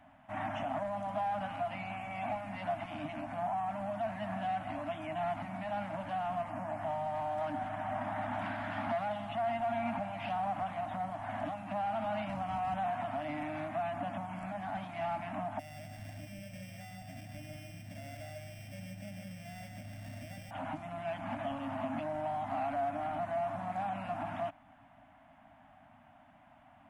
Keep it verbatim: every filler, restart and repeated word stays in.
شهر رمضان الذي أنزل فيه القرآن هدى للناس وبينات من الهدى والفرقان فمن شهد منكم الشهر فليصم ومن كان مريضا على سفر فعدة من أيام أخرى تكملوا العدة ولتكبروا الله على ما هداكم لعلكم تشكرون